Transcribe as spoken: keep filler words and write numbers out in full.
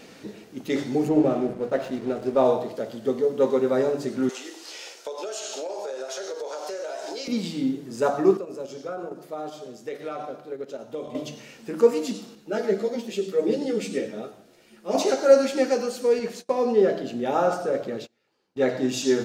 i tych muzułmanów, bo tak się ich nazywało, tych takich dogorywających ludzi, podnosi głowę naszego bohatera i nie widzi zaplutą, zażyganą twarz zdechlaka, którego trzeba dobić, tylko widzi nagle kogoś, kto się promiennie uśmiecha, a on się akurat uśmiecha do swoich wspomnień, jakichś miast, jakieś, jakieś